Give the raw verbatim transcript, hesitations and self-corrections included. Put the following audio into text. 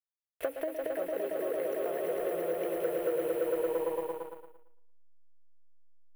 Sometimes the company goes